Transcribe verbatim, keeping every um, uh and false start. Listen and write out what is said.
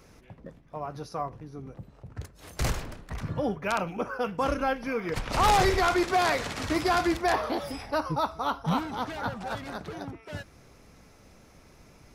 Oh, I just saw him. He's in the... Oh, got him. Butter Knife Junior Oh, he got me back. He got me back.